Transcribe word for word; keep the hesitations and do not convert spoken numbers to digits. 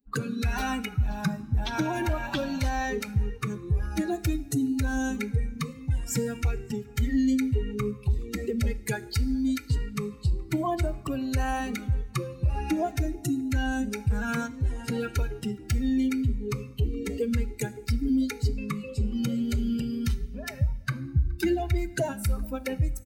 go lie, I wanna go lie, and I can't deny. Say about the killing, they make a Jimmy, I wanna go lie, I can't deny. Say about the killing, they make a Jimmy, Kilometers for the beat.